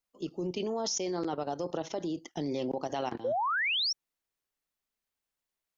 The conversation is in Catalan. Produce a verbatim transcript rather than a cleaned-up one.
i continua sent el navegador preferit en llengua catalana.